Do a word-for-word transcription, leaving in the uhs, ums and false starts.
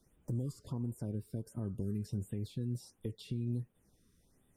The most common side effects are burning sensations, itching,